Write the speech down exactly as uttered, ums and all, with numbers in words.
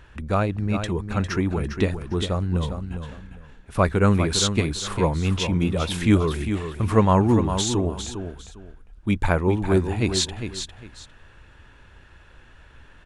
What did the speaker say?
Guide me to a country where death was unknown. If I could only escape from Inchimida's fury and from our ruler's sword. We paddled with haste.